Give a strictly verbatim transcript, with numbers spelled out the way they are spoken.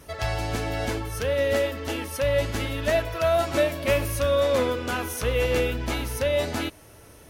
Senti, senti le trombe che suona, senti, senti.